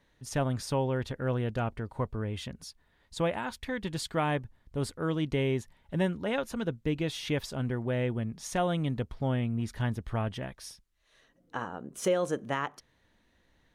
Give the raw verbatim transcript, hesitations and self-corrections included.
selling solar to early adopter corporations. So I asked her to describe those early days and then lay out some of the biggest shifts underway when selling and deploying these kinds of projects. Um, sales at that